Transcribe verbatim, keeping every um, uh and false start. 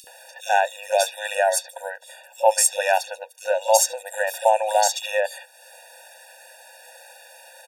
uh, you guys really are as a group. Obviously, after the, the loss in the grand final last year,